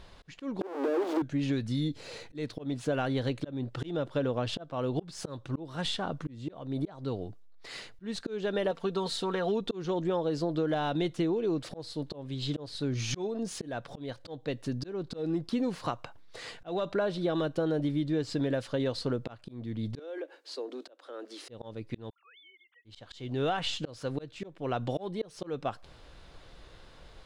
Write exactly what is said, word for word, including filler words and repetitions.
Plutôt le groupe belge depuis jeudi. Les trois mille salariés réclament une prime après le rachat par le groupe Simplot, rachat à plusieurs milliards d'euros. Plus que jamais la prudence sur les routes. Aujourd'hui, en raison de la météo, les Hauts-de-France sont en vigilance jaune. C'est la première tempête de l'automne qui nous frappe. À Ouaplage, hier matin, un individu a semé la frayeur sur le parking du Lidl, sans doute après un différend avec une employée. Il cherchait une hache dans sa voiture pour la brandir sur le parking.